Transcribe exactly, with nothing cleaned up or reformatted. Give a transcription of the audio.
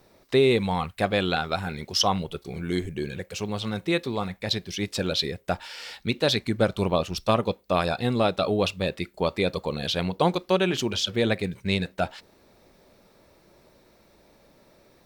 teemaan kävellään vähän niin kuin sammutetuin lyhdyyn, eli sulla on sellainen tietynlainen käsitys itselläsi, että mitä se kyberturvallisuus tarkoittaa, ja en laita U S B-tikkua tietokoneeseen, mutta onko todellisuudessa vieläkin nyt niin, että